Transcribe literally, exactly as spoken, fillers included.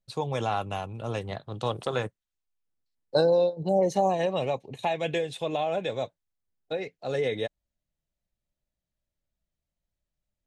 ช่วงเวลานั้นอะไรเงี้ยคุณต้นก็เลย เออใช่ใช่ให้เหมือนแบบใครมาเดินชนเราแล้วเดี๋ยวแบบเฮ้ยอะไรอย่างเงี้ย